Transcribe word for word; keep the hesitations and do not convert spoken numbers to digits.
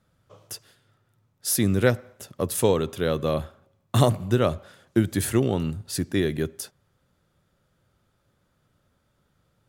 sin rätt att företräda andra utifrån sitt eget